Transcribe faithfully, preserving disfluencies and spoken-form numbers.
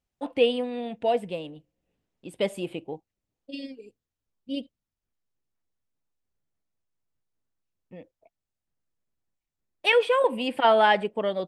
tem um pós-game específico. E, e eu já ouvi falar de Chrono